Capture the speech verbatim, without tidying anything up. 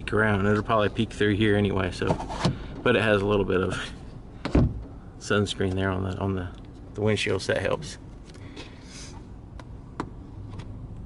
peek around. It'll probably peek through here anyway, so, but it has a little bit of sunscreen there on the on the, the windshield, so that helps.